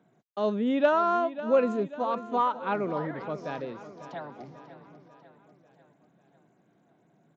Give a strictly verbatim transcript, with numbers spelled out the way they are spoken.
Alvida? Alvida? What is it? Fa Fa? I don't know who the fuck that is. It's terrible.